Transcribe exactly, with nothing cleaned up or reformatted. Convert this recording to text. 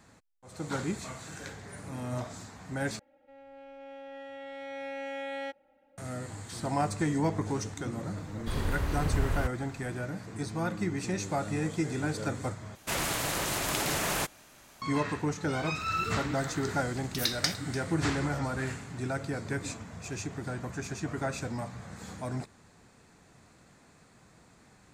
Master Daddies. मैं समाज के युवा प्रकोष्ठ के द्वारा रक्तदान शिविर का आयोजन किया जा रहा है। इस बार की विशेष बात यह है कि जिला स्तर पर युवा प्रकोष्ठ के द्वारा रक्तदान शिविर का आयोजन किया जा रहा है। जयपुर जिले में हमारे जिला के अध्यक्ष शशि प्रकाश डॉक्टर शशि प्रकाश शर्मा और